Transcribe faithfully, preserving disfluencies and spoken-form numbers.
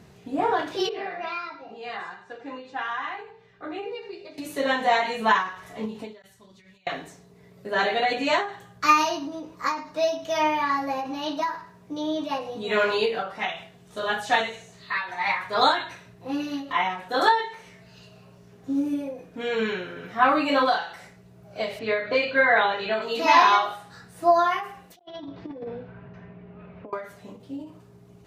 Yeah, like Peter. Peter Rabbit. Yeah, so can we try? Or maybe if, we, if you sit on Daddy's lap and you can just hold your hand. Is that a good idea? I'm a big girl and I don't need anything. You don't need? Okay. So let's try this. I have to look. Mm. I have to look. Mm. Hmm. How are we going to look? If you're a big girl and you don't need help. Fourth pinky. Fourth pinky?